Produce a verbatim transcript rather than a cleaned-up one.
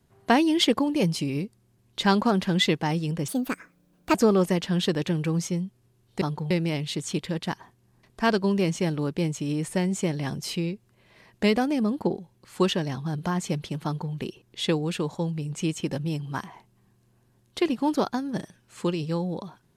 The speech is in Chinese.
白银是供电局，厂矿城是白银的心脏，它坐落在城市的正中心，对面是汽车站。它的供电线路遍及三县两区，北到内蒙古，辐射两万八千平方公里，是无数轰鸣机器的命脉。这里工作安稳，福利优渥，